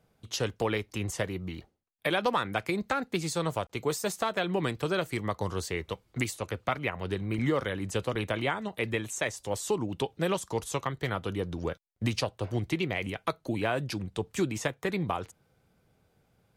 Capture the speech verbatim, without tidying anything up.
c'è il Poletti in Serie B? È la domanda che in tanti si sono fatti quest'estate al momento della firma con Roseto, visto che parliamo del miglior realizzatore italiano e del sesto assoluto nello scorso campionato di A due. diciotto punti di media, a cui ha aggiunto più di sette rimbalzi